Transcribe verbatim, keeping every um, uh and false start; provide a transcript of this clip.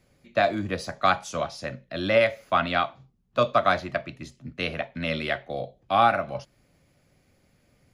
pitää yhdessä katsoa sen leffan ja totta kai siitä piti sitten tehdä neljä K-arvos.